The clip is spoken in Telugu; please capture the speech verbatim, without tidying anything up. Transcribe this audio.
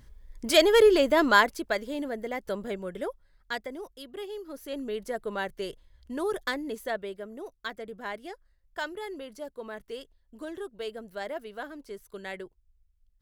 జనవరి లేదా మార్చి పదిహేను వందల తొంభై మూడులో, అతను ఇబ్రహీం హుస్సేన్ మీర్జా కుమార్తె నూర్ అన్ నిసా బేగంను అతడి భార్య కమ్రాన్ మీర్జా కుమార్తె గుల్రుఖ్ బేగం ద్వారా వివాహం చేసుకున్నాడు.